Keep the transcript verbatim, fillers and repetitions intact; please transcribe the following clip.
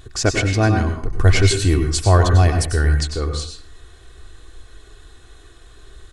Exceptions I know, but precious few as far as my experience goes.